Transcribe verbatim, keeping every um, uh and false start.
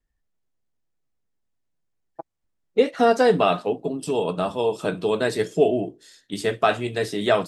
诶，他在码头工作，然后很多那些货物，以前搬运那些药